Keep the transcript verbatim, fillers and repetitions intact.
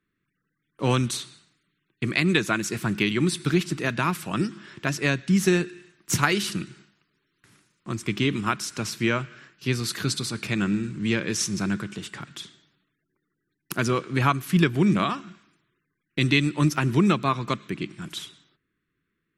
Und im Ende seines Evangeliums berichtet er davon, dass er diese Zeichen uns gegeben hat, dass wir Jesus Christus erkennen, wie er ist in seiner Göttlichkeit. Also wir haben viele Wunder, in denen uns ein wunderbarer Gott begegnet.